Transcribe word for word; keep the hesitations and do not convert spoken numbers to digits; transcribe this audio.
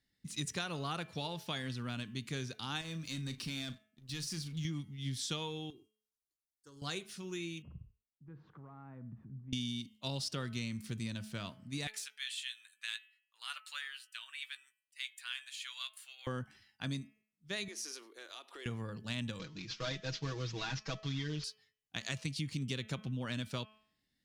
It's, it's got a lot of qualifiers around it because I'm in the camp, just as you you so delightfully described the All-Star game for the N F L, the exhibition that a lot of players don't even take time to show up for. I mean, Vegas is an upgrade over Orlando, at least, right? That's where it was the last couple of years. I, I think you can get a couple more N F L